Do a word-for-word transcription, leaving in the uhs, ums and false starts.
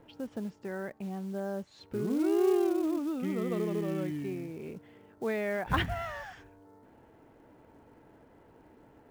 The sinister and the spooky, where I